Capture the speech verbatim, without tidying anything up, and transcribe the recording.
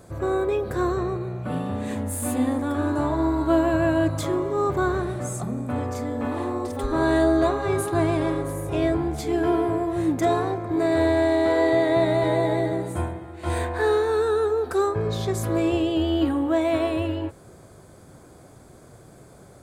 Morning call, said on over to move us over to the twilight's less into darkness. Unconsciously away.